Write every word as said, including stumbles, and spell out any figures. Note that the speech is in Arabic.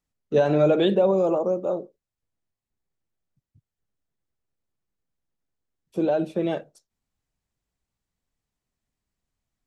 يعني ولا بعيد قوي ولا قريب قوي. في الألفينات.